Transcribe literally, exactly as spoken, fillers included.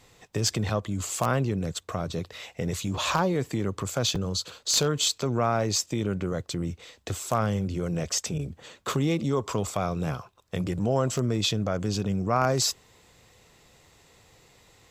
This can help you find your next project, and if you hire theater professionals, search the Rise Theater directory to find your next team. Create your profile now and get more information by visiting Rise.